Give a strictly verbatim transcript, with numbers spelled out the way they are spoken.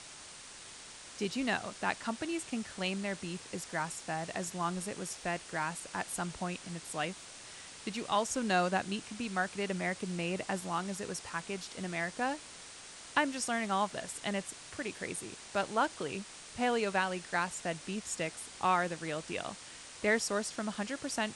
Did you know that companies can claim their beef is grass-fed as long as it was fed grass at some point in its life? Did you also know that meat can be marketed American-made as long as it was packaged in America? I'm just learning all of this, and it's pretty crazy. But luckily, Paleo Valley grass-fed beef sticks are the real deal. They're sourced from one hundred percent